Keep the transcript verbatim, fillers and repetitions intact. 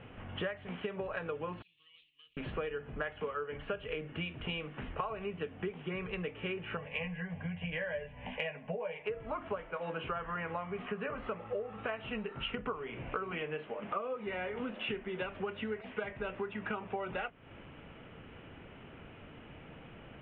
Jackson Kimball and the Wilson Bruins, Slater, Maxwell Irving, such a deep team. Poly needs a big game in the cage from Andrew Gutierrez, and boy, it looked like the oldest rivalry in Long Beach because there was some old-fashioned chippery early in this one. Oh yeah, it was chippy. That's what you expect. That's what you come for. That's